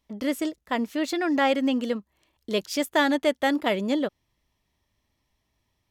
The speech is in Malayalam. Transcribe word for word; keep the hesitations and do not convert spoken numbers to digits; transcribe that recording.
അഡ്രസ്സിൽ കൺഫ്യൂഷൻ ഉണ്ടായിരുന്നെങ്കിലും ലക്ഷ്യസ്ഥാനത്ത് എത്താൻ കഴിഞ്ഞല്ലോ.